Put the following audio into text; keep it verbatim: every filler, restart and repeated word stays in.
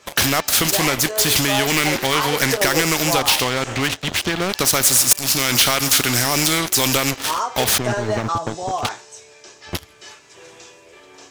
knapp fünfhundertsiebzig Millionen Euro entgangene Umsatzsteuer durch Diebstähle. Das heißt, es ist nicht nur ein Schaden für den Handel, sondern auch für unsere gesamte Volkswirtschaft.